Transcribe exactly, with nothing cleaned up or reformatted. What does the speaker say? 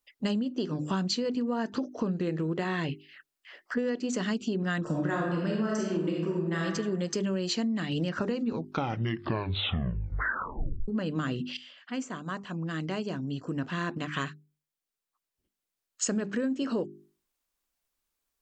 ในมิติของความเชื่อที่ว่าทุกคนเรียนรู้ได้เพื่อที่จะให้ทีมงานของเราเนี่ยไม่ว่าจะอยู่ในกลุ่มไหนจะอยู่ในเจเนอเรชันไหนเนี่ยเขาได้มีโอกาสในการสื่อใหม่ๆให้สามารถทำงานได้อย่างมีคุณภาพนะคะสำหรับเรื่องที่หก